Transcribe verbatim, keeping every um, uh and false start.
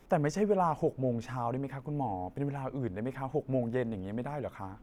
แต่ไม่ใช่เวลาหกโมงเช้าได้ไหมคะคุณหมอเป็นเวลาอื่นได้ไหมคะหกโมงเย็นอย่างเงี้ยไม่ได้เหรอคะ